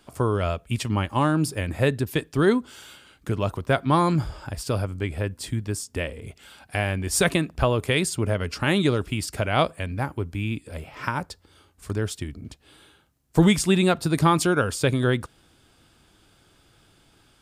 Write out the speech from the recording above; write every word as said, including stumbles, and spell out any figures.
for uh, each of my arms and head to fit through. Good luck with that, Mom. I still have a big head to this day. And the second pillowcase would have a triangular piece cut out, and that would be a hat for their student. For weeks leading up to the concert, our second grade